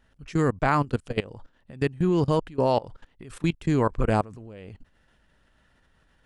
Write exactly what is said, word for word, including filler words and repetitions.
but you are bound to fail, and then who will help you all if we too are put out of the way?